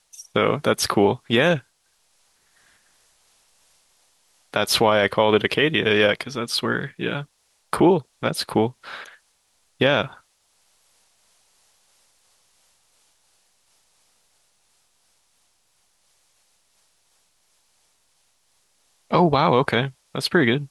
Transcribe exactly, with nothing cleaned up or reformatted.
So that's cool. Yeah, that's why I called it Acadia. Yeah, because that's where, yeah. Cool. That's cool. Yeah. Oh, wow. Okay. That's pretty good.